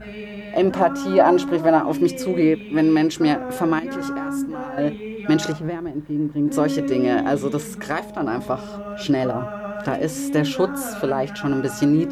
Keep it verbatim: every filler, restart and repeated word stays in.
Empathie anspricht, wenn er auf mich zugeht, wenn ein Mensch mir vermeintlich erstmal menschliche Wärme entgegenbringt, solche Dinge. Also das greift dann einfach schneller. Da ist der Schutz vielleicht schon ein bisschen niedrig.